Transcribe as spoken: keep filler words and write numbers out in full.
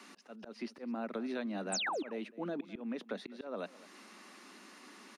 L'estat del sistema redissenyada ofereix una visió més precisa de la